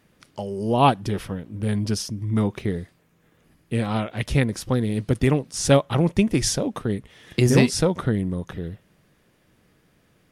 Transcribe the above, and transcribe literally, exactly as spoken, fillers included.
a lot different than just milk here. Yeah, I, I can't explain it, but they don't sell. I don't think they sell Korean. Is they it, don't sell Korean milk here.